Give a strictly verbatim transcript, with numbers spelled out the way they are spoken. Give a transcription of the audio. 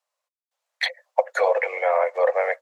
Abi gördüm ya, görmemek